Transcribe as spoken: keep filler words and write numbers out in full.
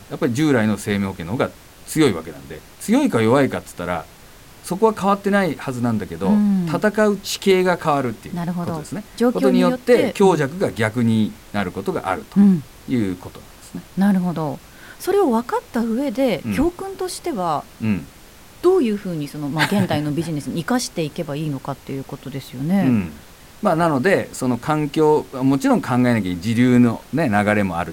やっぱり従来の生命保険の方が強いわけなんで、強いか弱いかっつったらそこは変わってないはずなんだけど、うん、戦う地形が変わるっていうことですね。状況によってことによって強弱が逆になることがあるということなんですね、うん、なるほど。それを分かった上で、うん、教訓としては、うん、どういうふうにその、まあ、現代のビジネスに生かしていけばいいのかっていうことですよね、うんまあ、なのでその環境もちろん考えなきゃ時流の、ね、流れもある